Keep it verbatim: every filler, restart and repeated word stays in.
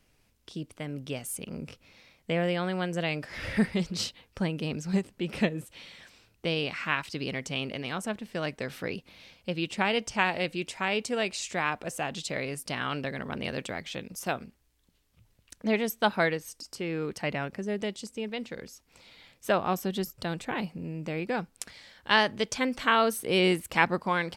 keep them guessing. They are the only ones that I encourage playing games with because they have to be entertained and they also have to feel like they're free. If you try to ta- if you try to like strap a Sagittarius down, they're going to run the other direction. So they're just the hardest to tie down because they're, they're just the adventurers. So also just don't try. And there you go. Uh, the tenth house is Capricorn.